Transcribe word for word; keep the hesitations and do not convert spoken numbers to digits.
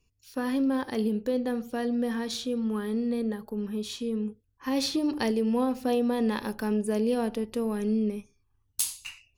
Fahima alimpenda mfalme Hashim wa nne na kumheshimu. Hashim alimwoa Fahima na akamzalia watoto wanne.